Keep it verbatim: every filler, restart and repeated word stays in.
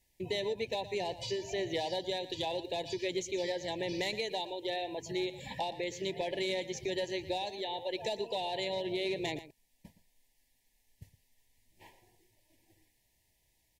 वो भी काफ़ी हद से ज़्यादा जो है तजावुज़ कर चुके हैं, जिसकी वजह से हमें महंगे दामों जो है मछली बेचनी पड़ रही है, जिसकी वजह से गाहक यहाँ पर इक्का दुक्का आ रहे हैं और ये महंगा